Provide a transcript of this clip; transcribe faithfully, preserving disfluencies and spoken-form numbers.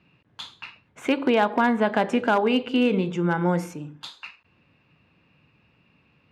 Siku ya kwanza katika wiki ni Jumamosi.